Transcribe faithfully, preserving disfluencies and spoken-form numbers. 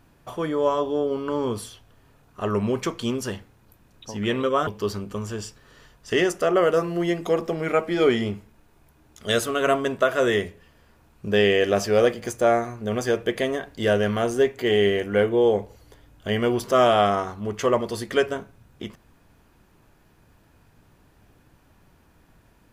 Yo hago unos, a lo mucho quince. Si okay. bien me va, entonces sí, está la verdad muy en corto, muy rápido, y es una gran ventaja de, de la ciudad aquí, que está, de una ciudad pequeña. Y además de que luego a mí me gusta mucho la motocicleta, y